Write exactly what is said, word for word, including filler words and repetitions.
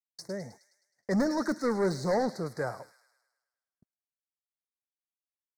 thing. And then look at the result of doubt.